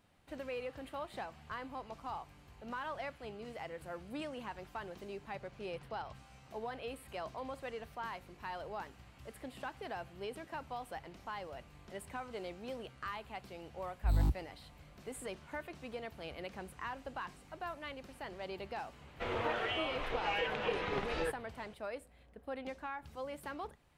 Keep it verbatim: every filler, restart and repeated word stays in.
To the Radio Control Show, I'm Hope McCall. The model airplane news editors are really having fun with the new Piper P A twelve, a one eighth scale almost ready to fly from Pilot One. It's constructed of laser cut balsa and plywood and is covered in a really eye-catching Aura cover finish. This is a perfect beginner plane and it comes out of the box about ninety percent ready to go. The Piper P A twelve can be a great summertime choice to put in your car fully assembled